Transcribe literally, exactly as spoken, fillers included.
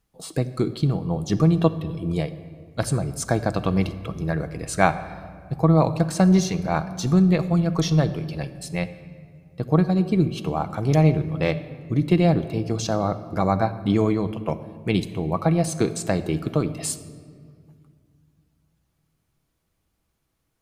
スペック、機能の自分にとっての意味合い、つまり使い方とメリットになるわけですが、これはお客さん自身が自分で翻訳しないといけないんですね。で、これができる人は限られるので、売り手である提供者側が利用用途とメリットを分かりやすく伝えていくといいです。